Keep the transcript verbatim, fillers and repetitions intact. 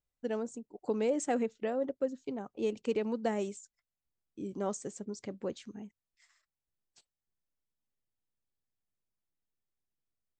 drama assim, o começo, aí o refrão e depois o final. E ele queria mudar isso. E, nossa, essa música é boa demais.